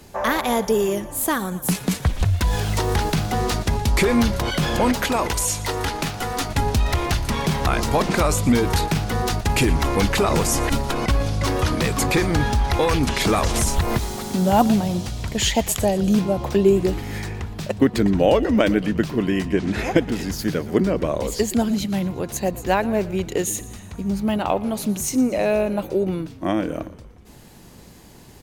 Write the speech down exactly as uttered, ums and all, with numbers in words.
A R D Sounds. Kim und Klaus. Ein Podcast mit Kim und Klaus. Mit Kim und Klaus. Guten Morgen, mein geschätzter, lieber Kollege. Guten Morgen, meine liebe Kollegin. Du siehst wieder wunderbar aus. Es ist noch nicht meine Uhrzeit. Sagen wir, wie es ist. Ich muss meine Augen noch so ein bisschen äh, nach oben. Ah ja.